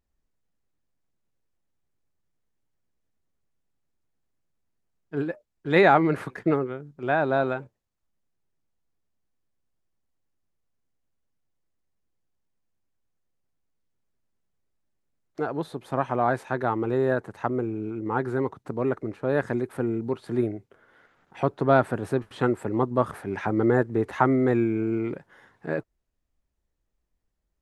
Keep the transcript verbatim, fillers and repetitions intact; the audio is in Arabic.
ل- ليه يا عم نفك نور؟ لا لا لا. لا بص، بصراحة لو عايز حاجة عملية تتحمل معاك زي ما كنت بقولك من شوية، خليك في البورسلين. حطه بقى في الريسبشن، في المطبخ، في الحمامات، بيتحمل.